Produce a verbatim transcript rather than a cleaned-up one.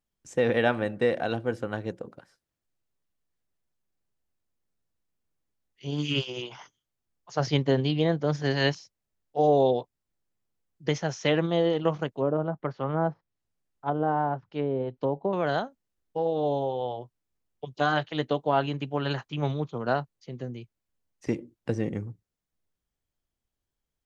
severamente a las personas que tocas. Y, o sea, si entendí bien, entonces es o deshacerme de los recuerdos de las personas a las que toco, ¿verdad? O, o cada vez que le toco a alguien, tipo, le lastimo mucho, ¿verdad? Si entendí. Sí, así mismo.